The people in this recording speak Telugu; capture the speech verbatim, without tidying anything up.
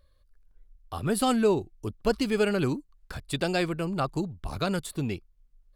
అమెజాన్లో ఉత్పత్తి వివరణలు ఖచ్చితంగా ఇవ్వడం నాకు బాగా నచ్చుతుంది.